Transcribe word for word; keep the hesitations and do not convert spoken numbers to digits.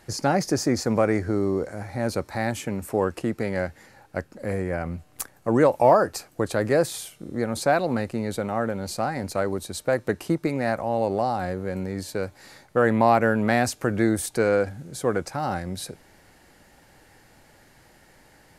It's nice to see somebody who has a passion for keeping a, a, a, um, a real art, which I guess, you know, saddle making is an art and a science, I would suspect, but keeping that all alive in these uh, very modern, mass-produced uh, sort of times.